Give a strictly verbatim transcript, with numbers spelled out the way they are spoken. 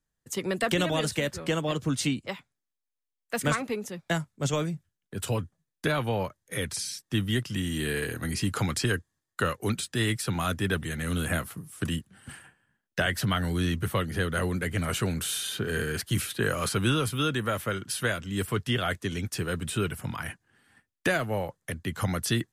ting. Men der genoprettet skat, genoprettet politi. Ja, der skal Mas- mange penge til. Ja, hvad tror vi? Jeg tror, der hvor at det virkelig, man kan sige, kommer til at gøre ondt, det er ikke så meget det, der bliver nævnet her, fordi der er ikke så mange ude i befolkningshavet, der er ondt af generationsskifte øh, og så videre og så videre. Det er i hvert fald svært lige at få direkte link til, hvad betyder det for mig. Der hvor at det kommer til